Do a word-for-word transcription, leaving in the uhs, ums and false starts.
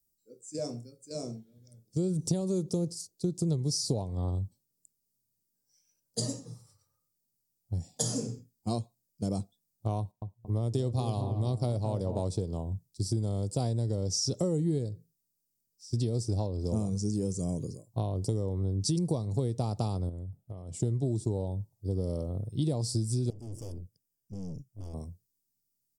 不要这样，不要这样，不是听到这个都就真的很不爽啊！哎，好，来吧。好，我们要第二 part 了，我们要开始好好聊保险了。就是呢，在那个十二月十几二十号的时候，嗯，十几二十号的时候，啊，这个我们金管会大大呢，啊，宣布说这个医疗实支的部分，嗯啊，